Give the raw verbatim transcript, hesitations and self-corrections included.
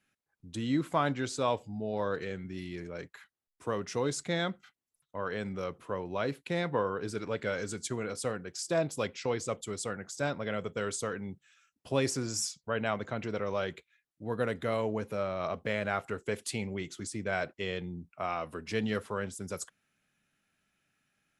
do you find yourself more in the like pro-choice camp or in the pro-life camp, or is it like a, is it to a certain extent, like choice up to a certain extent? Like I know that there are certain places right now in the country that are like, we're going to go with a, a ban after fifteen weeks. We see that in uh, Virginia, for instance. That's